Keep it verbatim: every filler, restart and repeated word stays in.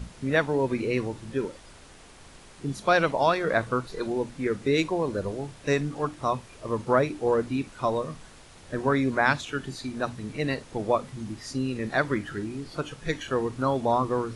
you never will be able to do it. In spite of all your efforts, it will appear big or little, thin or tough, of a bright or a deep color, and were you master to see nothing in it but what can be seen in every tree, such a picture would no longer